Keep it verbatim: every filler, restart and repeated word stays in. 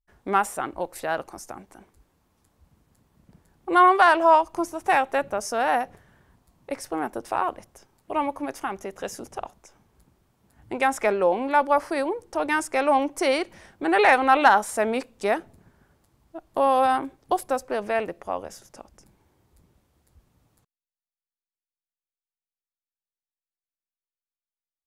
massan och fjäderkonstanten. Och när man väl har konstaterat detta så är experimentet färdigt. Och de har kommit fram till ett resultat. En ganska lång laboration, tar ganska lång tid, men eleverna lär sig mycket och oftast blir väldigt bra resultat.